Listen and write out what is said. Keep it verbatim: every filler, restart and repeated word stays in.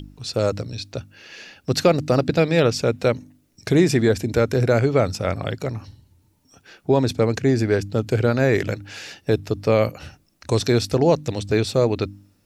säätämistä. Mutta se kannattaa aina pitää mielessä, että kriisiviestintää tehdään hyvän sään aikana. Huomispäivän kriisiviestintää tehdään eilen. Et tota, koska jos sitä luottamusta ei ole saavutettu